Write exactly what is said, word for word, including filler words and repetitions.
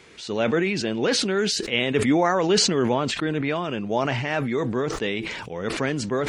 celebrities and listeners. And if you are a listener of On Screen and Beyond and want to have your birthday or a friend's birthday